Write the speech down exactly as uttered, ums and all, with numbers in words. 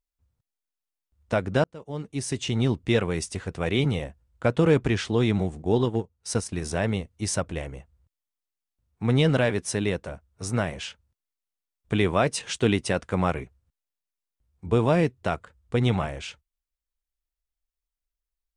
Тогда-то он и сочинил первое стихотворение, которое пришло ему в голову со слезами и соплями. «Мне нравится лето, знаешь. Плевать, что летят комары. Бывает так, понимаешь».